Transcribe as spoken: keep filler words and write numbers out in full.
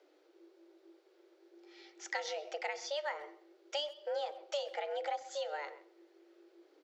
Скажи, ты красивая? Ты? Нет, ты некрасивая.